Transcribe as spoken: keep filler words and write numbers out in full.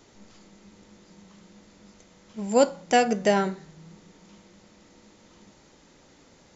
вот тогда